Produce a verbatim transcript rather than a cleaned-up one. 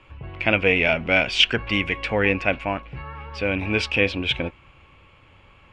kind of a uh, scripty Victorian type font. So in this case, I'm just going to